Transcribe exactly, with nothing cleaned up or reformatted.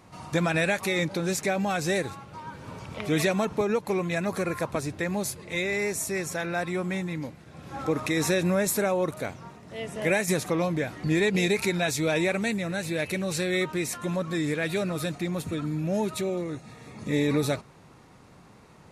De manera que entonces, ¿qué vamos a hacer? Yo llamo al pueblo colombiano que recapacitemos ese salario mínimo, porque esa es nuestra horca. Exacto. Gracias, Colombia. Mire, mire que en la ciudad de Armenia, una ciudad que no se ve, pues como te dijera yo, no sentimos pues mucho eh, los